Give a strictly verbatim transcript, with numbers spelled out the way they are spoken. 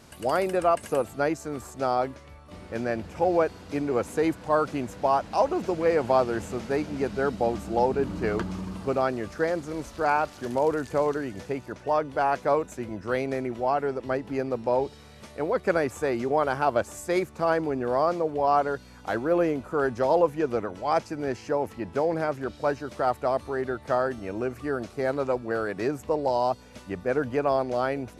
wind it up so it's nice and snug, and then tow it into a safe parking spot out of the way of others so they can get their boats loaded too. Put on your transom straps, your motor toter, you can take your plug back out so you can drain any water that might be in the boat. And what can I say? You want to have a safe time when you're on the water. I really encourage all of you that are watching this show, if you don't have your Pleasure Craft operator card and you live here in Canada where it is the law, you better get online,